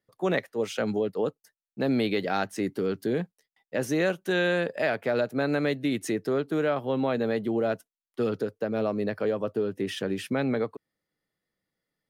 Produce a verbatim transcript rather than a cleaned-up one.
A konnektor sem volt ott, nem még egy á cé töltő, ezért el kellett mennem egy dé cé töltőre, ahol majdnem egy órát töltöttem el, aminek a java töltéssel is ment, meg akkor